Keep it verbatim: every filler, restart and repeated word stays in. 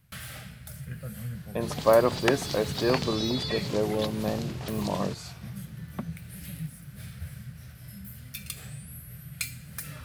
In spite of this, I still believe that there were men in Mars.